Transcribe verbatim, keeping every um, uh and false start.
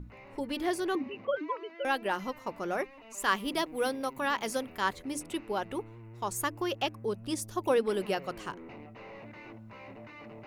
সুবিধাজনক বিকল্প বিচৰা গ্ৰাহকসকলৰ চাহিদা পূৰণ নকৰা এজন কাঠমিস্ত্ৰী পোৱাটো সঁচাকৈ এক অতিষ্ঠ কৰিবলগীয়া কথা।